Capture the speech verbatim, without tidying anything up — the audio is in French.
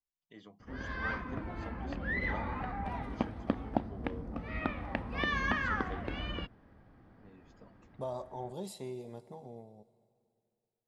Et ils ont plus justement été le concept de cette là pour euh, mais putain. Bah en vrai c'est maintenant on...